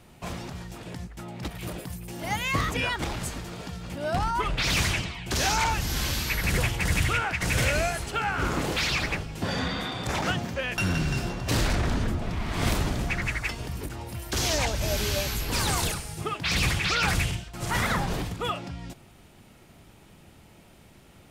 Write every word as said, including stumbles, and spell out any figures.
Damn it! Unfit! You idiot!